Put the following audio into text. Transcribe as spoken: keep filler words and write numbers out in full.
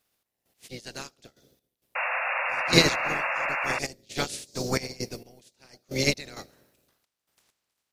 She's a doctor. Her hair is growing out of her head just the way the Most High created her.